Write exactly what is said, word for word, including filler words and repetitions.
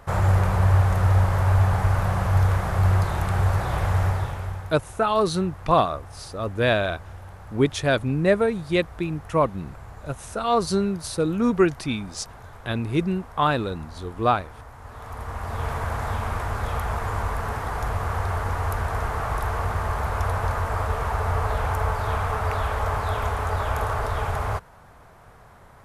A thousand paths are there which have never yet been trodden, a thousand salubrities and hidden islands of life.